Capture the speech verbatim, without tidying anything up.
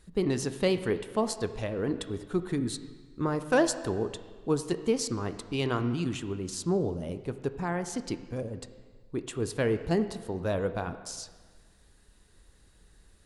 Been as a favourite foster parent with cuckoos, my first thought was that this might be an unusually small egg of the parasitic bird, which was very plentiful thereabouts.